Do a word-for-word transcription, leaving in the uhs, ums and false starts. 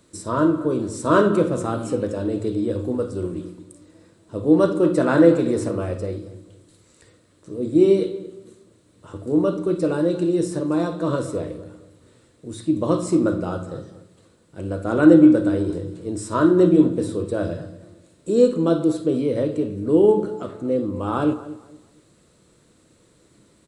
इंसान को इंसान के फसाद से बचाने के लिए हुकूमत ज़रूरी है, हुकूमत को चलाने के लिए सरमाया चाहिए। तो ये हुकूमत को चलाने के लिए सरमाया कहाँ से आएगा? उसकी बहुत सी मददात हैं, अल्लाह ताला ने भी बताई है, इंसान ने भी उन पर सोचा है। एक मद उसमें यह है कि लोग अपने माल